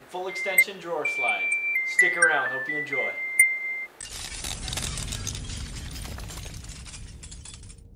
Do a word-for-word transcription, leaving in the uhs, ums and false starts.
Full extension drawer slides. Stick around, hope you enjoy.